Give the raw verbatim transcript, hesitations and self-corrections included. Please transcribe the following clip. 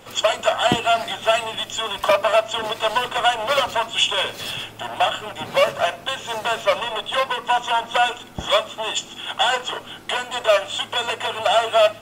Zweiter Eilrang Design-Edition in Kooperation mit der Molkerei Müller vorzustellen. Wir machen die Welt ein bisschen besser, nur mit Joghurt, Wasser und Salz, sonst nichts. Also, gönn dir deinen super leckeren Eilrang.